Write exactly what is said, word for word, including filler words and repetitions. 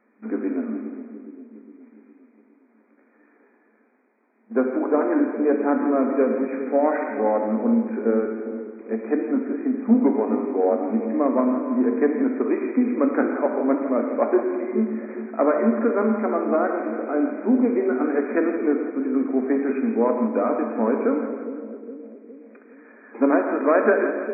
gewinnen. Das Buch Daniel ist in der Tat immer wieder durchforscht worden und äh, Erkenntnisse hinzugewonnen worden. Nicht immer waren die Erkenntnisse richtig, man kann auch manchmal falsch liegen, aber insgesamt kann man sagen, es ist ein Zugewinn an Erkenntnis zu diesen prophetischen Worten da bis heute. Dann heißt es weiter,